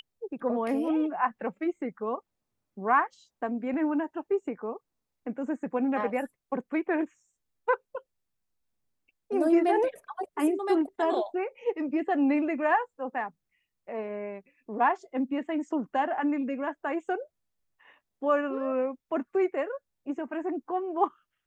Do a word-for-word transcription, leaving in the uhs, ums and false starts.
Y como okay. es un astrofísico, Rush también es un astrofísico, entonces se ponen a pelear ah. por Twitter. No inventes, a insultarse, empieza Neil deGrasse, o sea, eh, Rush empieza a insultar a Neil deGrasse Tyson por, por Twitter y se ofrecen combos.